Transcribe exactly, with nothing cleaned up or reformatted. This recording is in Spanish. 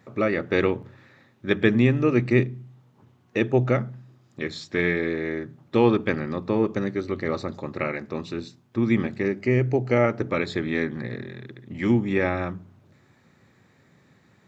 la playa, pero dependiendo de qué época, este, todo depende, ¿no? Todo depende de qué es lo que vas a encontrar. Entonces, tú dime, ¿qué, qué época te parece bien? Eh, ¿lluvia?